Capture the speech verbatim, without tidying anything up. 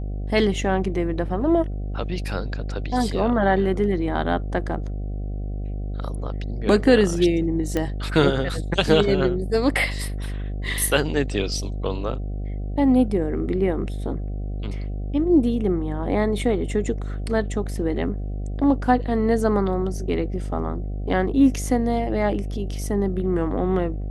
Hele şu anki devirde falan ama Tabii kanka tabii ki sanki ya. onlar halledilir ya. Rahatta kal. Allah bilmiyorum Bakarız ya işte. yeğenimize. Bakarız. Yeğenimize bakarız. Sen ne diyorsun bu konuda? Ben ne diyorum biliyor musun? Hı. Emin değilim ya. Yani şöyle çocukları çok severim. Ama kal- hani ne zaman olması gerekli falan. Yani ilk sene veya ilk iki sene bilmiyorum olmayabilir.